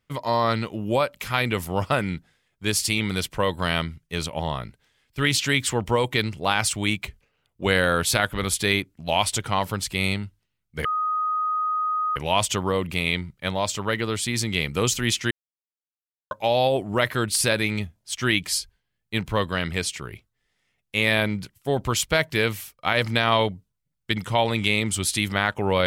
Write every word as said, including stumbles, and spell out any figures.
on what kind of run this team and this program is on. Three streaks were broken last week where Sacramento State lost a conference game, they lost a road game, and lost a regular season game. Those three streaks are all record-setting streaks in program history. And for perspective, I have now been calling games with Steve McElroy